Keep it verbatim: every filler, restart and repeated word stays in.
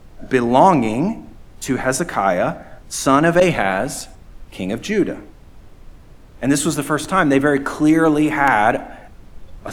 belonging to Hezekiah, son of Ahaz, king of Judah. And this was the first time they very clearly had